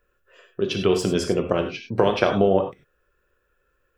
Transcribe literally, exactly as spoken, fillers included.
Richard Dawson is going to branch branch out more